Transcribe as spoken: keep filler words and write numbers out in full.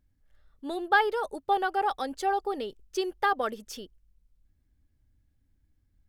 ମୁମ୍ବାଇର ଉପନଗର ଅଞ୍ଚଳକୁ ନେଇ ଚିନ୍ତା ବଢ଼ିଛି ।